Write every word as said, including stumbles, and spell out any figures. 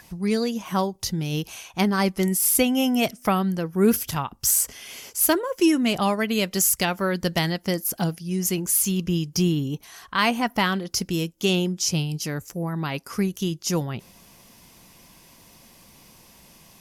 really helped me, and I've been singing it from the rooftops. Some of you may already have discovered the benefits of using C B D. I have found it to be a game changer for my creaky joint.